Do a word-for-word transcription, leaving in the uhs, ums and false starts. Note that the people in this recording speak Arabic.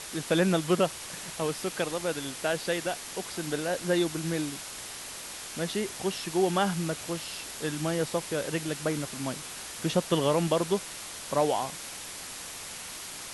الفانلة البيضة او السكر الابيض اللي بتاع الشاي ده اقسم بالله زيه بالملي. ماشي خش جوه مهما تخش الميه صافيه، رجلك باينه في الميه. في شط الغرام برضه روعه.